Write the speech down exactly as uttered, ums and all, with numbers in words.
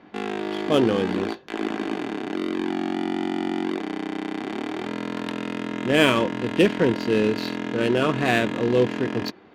It's fun noises. Now, the difference is that I now have a low frequency